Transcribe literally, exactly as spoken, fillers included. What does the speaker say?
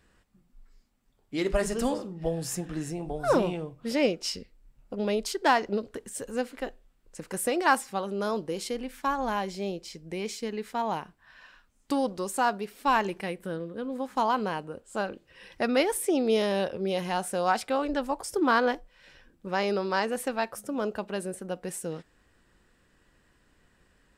E ele parecia tão bom, simplesinho, bonzinho. Não, gente, uma entidade. Você fica, você fica sem graça. Você fala, não, deixa ele falar, gente. Deixa ele falar. Tudo, sabe? Fale, Caetano. Eu não vou falar nada, sabe? É meio assim minha, minha reação. Eu acho que eu ainda vou acostumar, né? Vai indo mais, aí você vai acostumando com a presença da pessoa.